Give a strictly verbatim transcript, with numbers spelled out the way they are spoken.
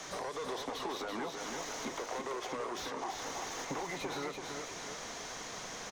Prodadosmo svu zemlju i to prodadosmo je Rusima. Drugi će se